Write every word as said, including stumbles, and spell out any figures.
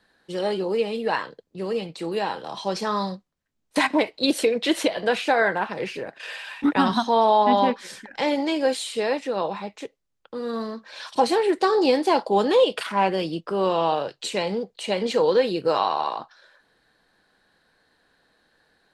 我觉得有点远，有点久远了，好像在疫情之前的事儿呢，还是。然那确后，实是。哎，那个学者我还真，嗯，好像是当年在国内开的一个全全球的一个